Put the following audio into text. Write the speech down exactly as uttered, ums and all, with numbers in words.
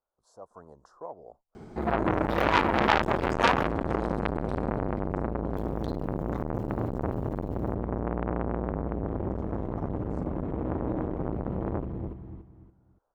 suffering and trouble.